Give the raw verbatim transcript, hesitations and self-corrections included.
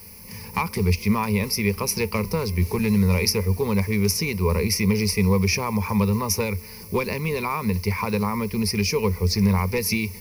عقب اجتماعه أمس بقصر قرطاج بكل من رئيس الحكومة لحبيب الصيد ورئيس مجلس نواب الشعب محمد الناصر والأمين العام للاتحاد العام التونسي للشغل حسين العباسي